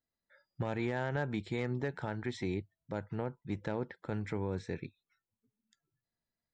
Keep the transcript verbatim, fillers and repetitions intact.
Marianna became the county seat, but not without controversy.